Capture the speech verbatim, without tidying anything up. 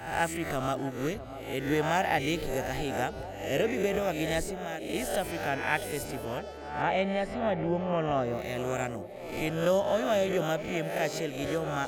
Africa ma ugwe e dwe mar adek higa ka higa ero bibedo gi nyasi mar East African Art Festival ma en nyasi maduong' moloyo e alworano kendo oywayo joma piem kaachiel gi joma